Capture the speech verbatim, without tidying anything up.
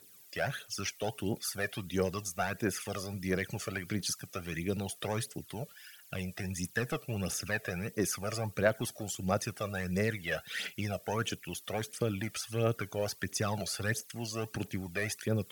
тях, защото светодиодът, знаете, е свързан директно в електрическата верига на устройството, а интензитетът му на светене е свързан пряко с консумацията на енергия и на повечето устройства липсва такова специално средство за противодействие на